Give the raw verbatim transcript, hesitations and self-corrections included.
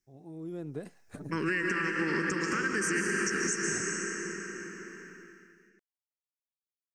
어, 의외인데? 어, 왜, 나 뭐, 또 다른 데서 읽은 적 있어?